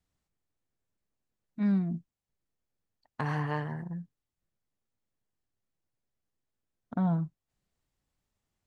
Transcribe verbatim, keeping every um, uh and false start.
음. 아, 어.